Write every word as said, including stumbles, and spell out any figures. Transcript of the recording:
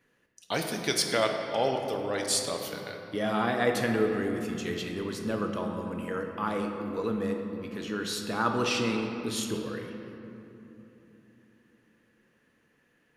I think it's got all of the right stuff in it. Yeah, I, I tend to agree with you, J J. There was never a dull moment here. I will admit, because you're establishing the story.